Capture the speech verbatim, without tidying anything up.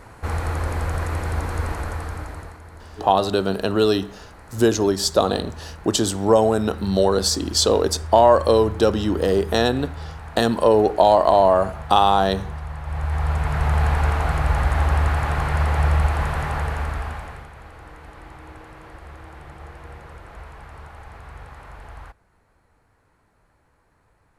Positive and, and really visually stunning, which is Rowan Morrissey. So it's R O W A N M O R R I.